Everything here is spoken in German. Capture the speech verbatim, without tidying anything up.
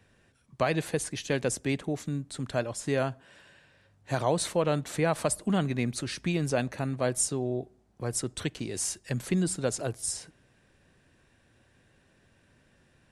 beide festgestellt, dass Beethoven zum Teil auch sehr herausfordernd, ja, fast unangenehm zu spielen sein kann, weil es so, weil es so tricky ist. Empfindest du das als